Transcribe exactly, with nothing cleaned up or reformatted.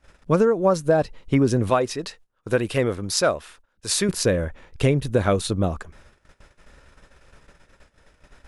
Whether it was that he was invited, or that he came of himself, the soothsayer came to the house of Malcolm.